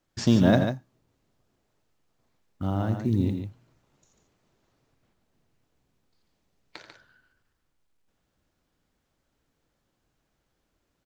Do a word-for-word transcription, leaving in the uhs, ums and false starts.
Sim, né? Ah, entendi.